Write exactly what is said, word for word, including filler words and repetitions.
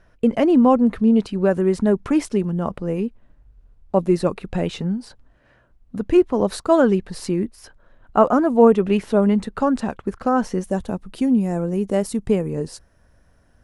In any modern community where there is no priestly monopoly of these occupations, the people of scholarly pursuits are unavoidably thrown into contact with classes that are pecuniarily their superiors.